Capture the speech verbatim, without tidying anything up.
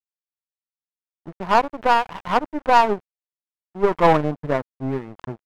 How did the guy? How did you guys feel going into that series? Because